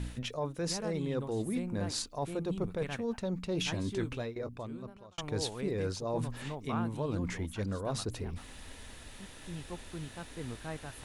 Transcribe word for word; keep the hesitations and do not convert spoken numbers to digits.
of this amiable weakness offered a perpetual temptation to play upon Laploshka's fears of involuntary generosity.